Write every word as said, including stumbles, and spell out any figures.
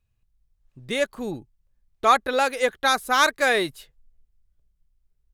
देखू! तट लग एकटा शार्क अछि!